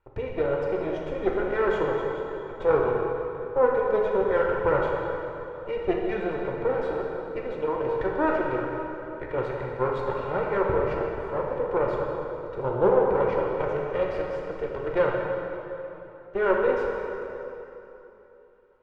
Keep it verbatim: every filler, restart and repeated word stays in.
P-guns can use two different air sources, a turbine or a conventional air compressor. If it uses a compressor, it is known as a conversion gun because it converts the high air pressure from the compressor to the lower pressure as it exits the tip of the gun. There are basic